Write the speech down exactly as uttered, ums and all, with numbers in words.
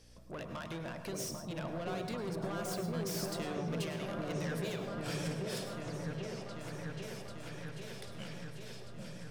what it might do that, because, you know, what I do is blasphemous to Magenium in their view.